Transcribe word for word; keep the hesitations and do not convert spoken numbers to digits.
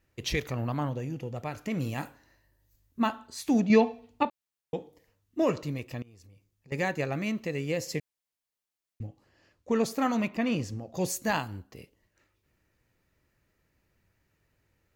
e cercano una mano d'aiuto da parte mia, ma studio appunto molti meccanismi legati alla mente degli esseri umani, quello strano meccanismo costante